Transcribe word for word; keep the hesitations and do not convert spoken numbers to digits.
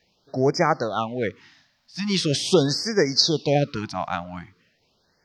国家得安慰，使你所损失的一切都要得着安慰。